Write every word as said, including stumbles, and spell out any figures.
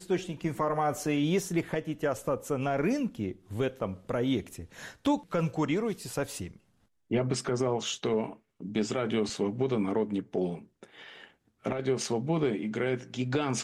источники информации. Если хотите остаться на рынке в этом проекте, то конкурируйте со всеми. Я бы сказал, что без Радио Свобода народ не полон. Радио Свобода играет гигантскую